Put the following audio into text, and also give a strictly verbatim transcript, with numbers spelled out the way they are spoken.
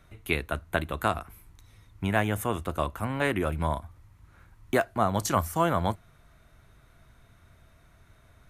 設計だったりとか、未来予想図とかを考えるよりも、いや、まあもちろんそういうのも、